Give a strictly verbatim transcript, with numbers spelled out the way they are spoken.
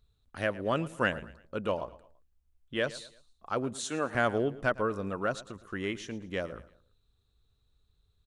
I have one friend, a dog. Yes, I would sooner have Old Pepper than the rest of creation together.